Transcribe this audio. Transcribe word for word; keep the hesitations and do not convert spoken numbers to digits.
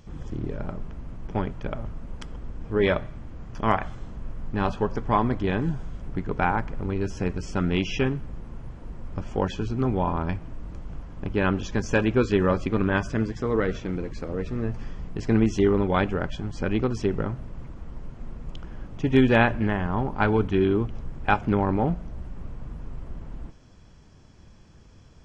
the uh, point uh, three zero. All right, now let's work the problem again. We go back and we just say the summation of forces in the y. Again, I'm just going to set it equal to zero. It's equal to mass times acceleration, but acceleration is going to be zero in the y direction. Set it equal to zero. To do that now, I will do F normal